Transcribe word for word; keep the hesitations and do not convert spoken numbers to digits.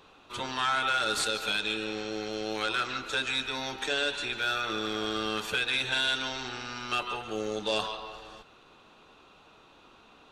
كنتم على سفر ولم تجدوا كاتبا فرهان مقبوضة